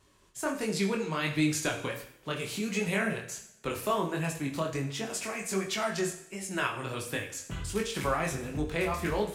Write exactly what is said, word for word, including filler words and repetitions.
Some things you wouldn't mind being stuck with, like a huge inheritance. But a phone that has to be plugged in just right so it charges is not one of those things. Switch to Verizon and we'll pay off your old